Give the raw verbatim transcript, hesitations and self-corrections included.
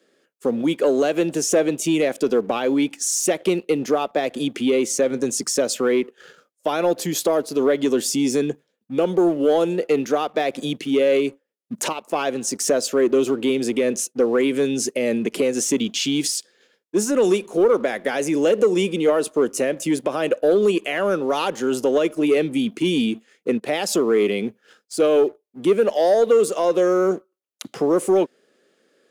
from week eleven to seventeen after their bye week, second in drop back E P A, seventh in success rate. Final two starts of the regular season, number one in drop back E P A, top five in success rate. Those were games against the Ravens and the Kansas City Chiefs. This is an elite quarterback, guys. He led the league in yards per attempt. He was behind only Aaron Rodgers, the likely M V P, in passer rating. So given all those other peripheral